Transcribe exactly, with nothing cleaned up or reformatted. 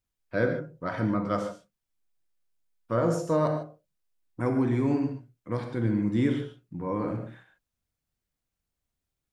حلو، رايح المدرسة. فيا اسطى، أول يوم رحت للمدير بقول-